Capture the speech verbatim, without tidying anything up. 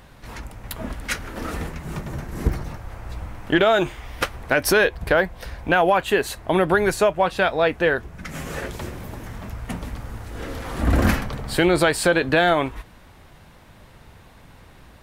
You're done. That's it, okay? Now watch this. I'm gonna bring this up, watch that light there. As soon as I set it down,